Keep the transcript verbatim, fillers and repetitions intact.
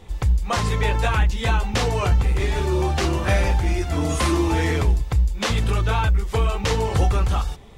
Mais liberdade e amor. Guerreiro do rap do Sul, eu. Nitro W, vamos. Vou cantar.